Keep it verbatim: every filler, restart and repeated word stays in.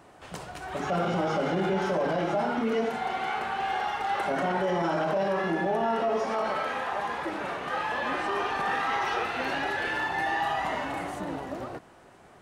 スタートしました準決勝だいさん組です。さんレーンは中山君、後半から押します。